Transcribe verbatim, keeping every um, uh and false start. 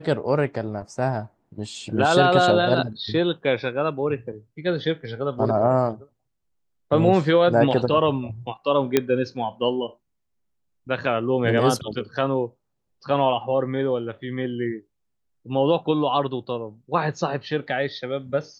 فاكر اوراكل نفسها مش مش لا لا شركة لا لا لا، شغالة. شركه شغاله باوريكل، في كذا شركه شغاله انا باوريكل. اه فالمهم في ماشي، واد لا كده محترم خلاص. محترم جدا اسمه عبد الله، دخل قال لهم يا من جماعه انتوا اسمه كده. بتتخانقوا بتتخانقوا على حوار ميل ولا في ميل؟ الموضوع كله عرض وطلب. واحد صاحب شركه عايز شباب بس